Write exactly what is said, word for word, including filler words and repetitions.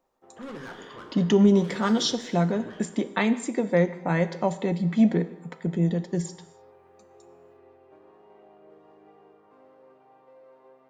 Die dominikanische Flagge ist die einzige weltweit, auf der die Bibel abgebildet ist.